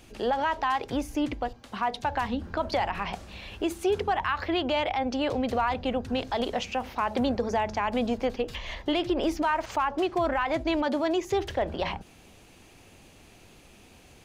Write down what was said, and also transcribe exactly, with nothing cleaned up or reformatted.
लगातार इस सीट पर भाजपा का ही कब्जा रहा है। इस सीट पर आखिरी गैर एनडीए उम्मीदवार के रूप में अली अशरफ फातमी दो हज़ार चार में जीते थे, लेकिन इस बार फातमी को राजद ने मधुबनी शिफ्ट कर दिया है।